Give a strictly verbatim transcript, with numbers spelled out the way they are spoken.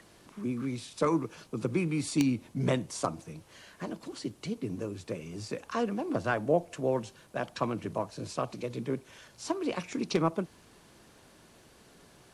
We, we showed that the B B C meant something. And, of course, it did in those days. I remember as I walked towards that commentary box and started to get into it, somebody actually came up and